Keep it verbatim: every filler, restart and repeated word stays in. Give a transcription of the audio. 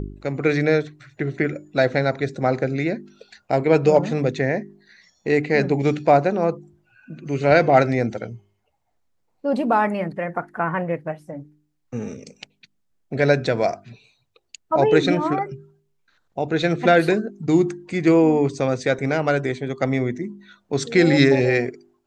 Computer जी ने fifty fifty lifeline आपके इस्तेमाल कर ली है। आपके पास दो हम्म। ऑप्शन बचे हैं, एक है हम्म। दुग्ध उत्पादन और दूसरा है बाढ़ नियंत्रण। तो जी बाढ़ नियंत्रण पक्का, हंड्रेड परसेंट। हम्म, गलत जवाब। अबे ऑपरेशन यार। फ्ल, ऑपरेशन फ्लड अच्छा। दूध की जो हम्म। समस्या थी ना हमारे देश में, जो कमी हुई थी, उसके लिए ओहो।